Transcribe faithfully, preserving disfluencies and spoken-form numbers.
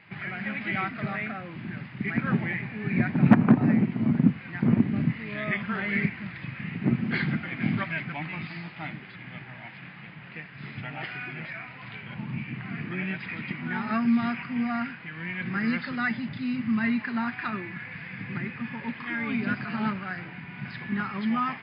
Na'au makua, mai ka la hiki, mai ka la kau, mai ka ho'okui a ka halawai. Na'au makua.